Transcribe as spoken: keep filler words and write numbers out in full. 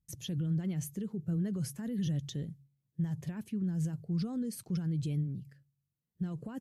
Z przeglądania strychu pełnego starych rzeczy natrafił na zakurzony skórzany dziennik. Na okładce